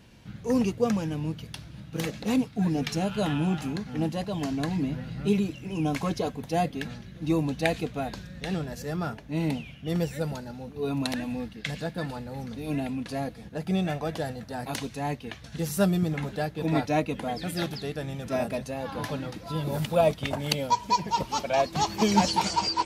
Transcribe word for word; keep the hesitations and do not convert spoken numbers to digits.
Ungekuwa mwanamke, yani unataka mtu, unataka mwanaume ili unangoja akutake ndio umtake pale. Yani unasema eh mimi sasa mwanamke, wewe mwanamke. Nataka mwanaume. Wewe unamtaka. Lakini nangoja anitake. Akutake. Ndio sasa mimi nimtake pale. Umtake pale. Sasa hiyo tutaita nini pale? Taka taka. Uko na ujinga. Mpwaki niyo.